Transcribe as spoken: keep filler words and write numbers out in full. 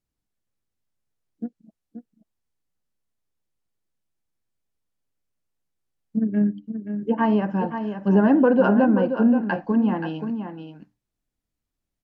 إمم، إمم، إمم، إمم، دي حقيقة دي فعلًا، حقيقة فعلًا، وزمان برضه قبل وزمان ما برضه قبل يكون ما أكون يكون أكون يعني يعني